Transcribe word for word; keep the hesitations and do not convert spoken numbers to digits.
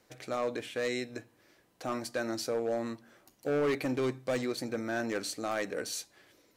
cloud, the shade, tungsten and so on, or you can do it by using the manual sliders.